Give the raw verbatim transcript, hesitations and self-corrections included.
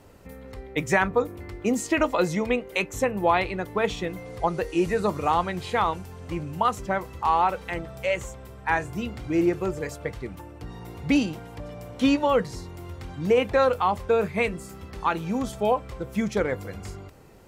Example, instead of assuming X and Y in a question on the ages of Ram and Shyam, we must have R and S as the variables respectively. B. Keywords later, after, hence are used for the future reference.